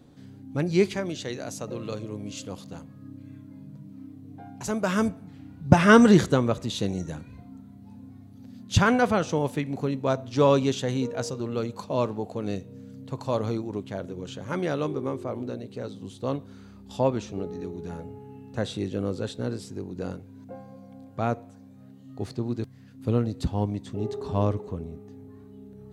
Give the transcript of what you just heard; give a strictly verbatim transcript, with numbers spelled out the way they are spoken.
من یک کمی شهید اسداللهی رو میشناختم، اصلا به هم به هم ریختم وقتی شنیدم. چند نفر شما فکر میکنید باید جای شهید اسداللهی کار بکنه تا کارهای او رو کرده باشه؟ همین الان به من فرمودن یکی از دوستان خوابشون رو دیده بودن، تشییع جنازش نرسیده بودن، بعد گفته بوده فلانی تا میتونید کار کنید.